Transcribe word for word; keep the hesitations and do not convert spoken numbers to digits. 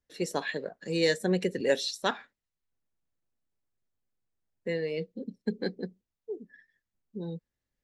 في صاحبة، هي سمكة القرش صح؟ تمام.